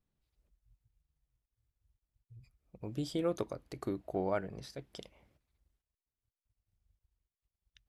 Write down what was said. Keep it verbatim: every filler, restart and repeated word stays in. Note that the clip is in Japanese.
帯広とかって空港あるんでしたっけ？